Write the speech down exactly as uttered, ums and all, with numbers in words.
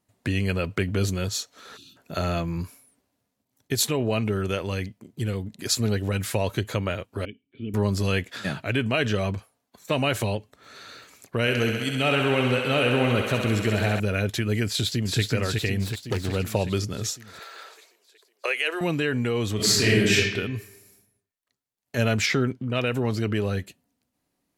being in a big business. Um, it's no wonder that, like, you know, something like Redfall could come out, right? Everyone's like, yeah. I did my job. It's not my fault. Right, like not everyone, not everyone in the company is going to have that attitude. Like it's just even take that Arcane, like the Redfall business. Like everyone there knows what stage shipped in, and I'm sure not everyone's going to be like,